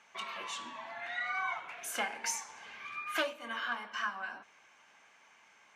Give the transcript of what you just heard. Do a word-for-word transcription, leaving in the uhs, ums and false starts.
Education. Sex. Faith in a higher power.